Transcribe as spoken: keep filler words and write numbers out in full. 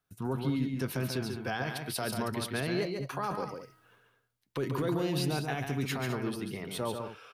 rookie defensive backs besides Marcus May? Yeah, probably. But Greg Williams is not actively trying to lose the game. So